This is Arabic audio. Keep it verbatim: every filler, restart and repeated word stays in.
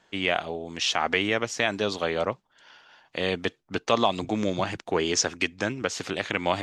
هي او مش شعبيه، بس هي انديه صغيره. آه، بت- بتطلع نجوم ومواهب كويسه جدا، بس في الاخر المواهب